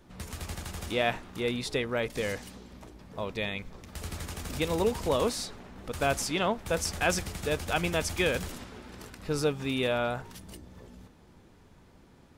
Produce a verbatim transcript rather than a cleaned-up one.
Yeah, yeah, you stay right there. Oh, dang. Getting a little close, but that's, you know, that's, as a, that, I mean, that's good. Because of the, uh...